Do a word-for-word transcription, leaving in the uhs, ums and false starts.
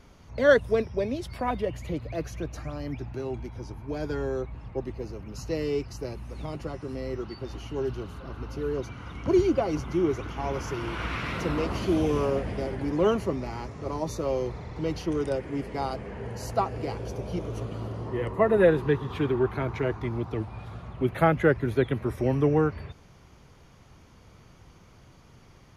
Eric, when, when these projects take extra time to build because of weather or because of mistakes that the contractor made or because of shortage of, of materials, what do you guys do as a policy to make sure that we learn from that, but also to make sure that we've got stop gaps to keep it from happening? Yeah, part of that is making sure that we're contracting with the with contractors that can perform the work.